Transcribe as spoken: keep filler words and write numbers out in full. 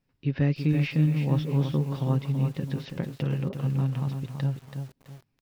Evacuation was also coordinated to spread the load on non-hospital.